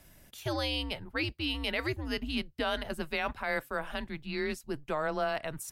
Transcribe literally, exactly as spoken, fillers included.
killing and raping and everything that he had done as a vampire for a hundred years with Darla and